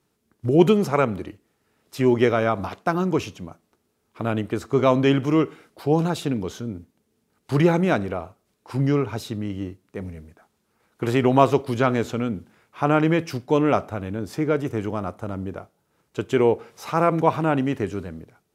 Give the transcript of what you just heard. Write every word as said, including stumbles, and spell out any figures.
모든 사람들이 지옥에 가야 마땅한 것이지만 하나님께서 그 가운데 일부를 구원하시는 것은 불의함이 아니라 긍휼하심이기 때문입니다. 그래서 이 로마서 구 장에서는 하나님의 주권을 나타내는 세 가지 대조가 나타납니다. 첫째로 사람과 하나님이 대조됩니다.